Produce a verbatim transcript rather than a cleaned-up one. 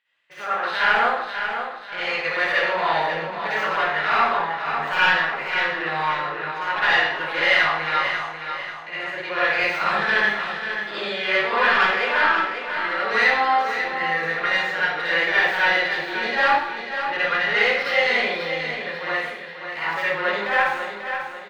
Eh, que puede ser como un peso fuerte, ¿no? Como manzana, por ejemplo, lo usamos para los fideos, digamos, ese tipo de queso. Y después la manteca, los huevos, le pones una cucharadita de sal chiquitita, le pones leche y después hacer bolitas.